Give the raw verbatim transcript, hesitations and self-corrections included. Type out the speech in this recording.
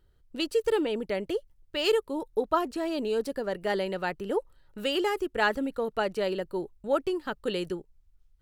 విచిత్రమేమిటంటే, పేరుకు ఉపాధ్యాయ నియోజకవర్గాలైన వాటిలో వేలాది ప్రాథమికోపాధ్యాయులకు ఓటింగ్ హక్కు లేదు.